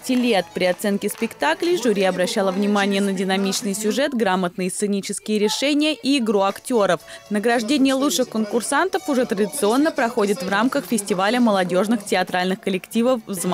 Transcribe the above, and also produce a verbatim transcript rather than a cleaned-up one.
лет. При оценке спектаклей жюри обращало внимание на динамичный сюжет, грамотные сценические решения и игру актеров. Награждение лучших конкурсантов уже традиционно проходит в рамках фестиваля молодежных театральных коллективов «Взмах».